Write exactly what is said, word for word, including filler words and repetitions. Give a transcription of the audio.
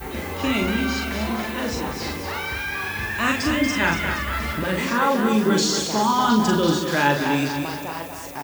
Kings and peasants. Accidents happen, but how we respond to those tragedies